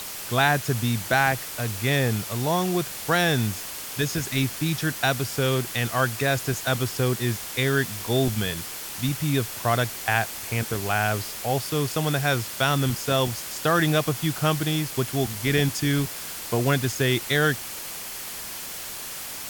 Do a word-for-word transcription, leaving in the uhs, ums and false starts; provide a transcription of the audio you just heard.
Glad to be back again, along with friends. This is a featured episode, and our guest this episode is Eric Goldman, V P of Product at Panther Labs. Also someone that has found themselves starting up a few companies, which we'll get into, but wanted to say, Eric,